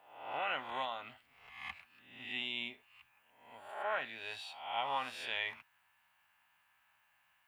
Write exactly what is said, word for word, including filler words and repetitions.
I want to run the, before I do this, I want to say,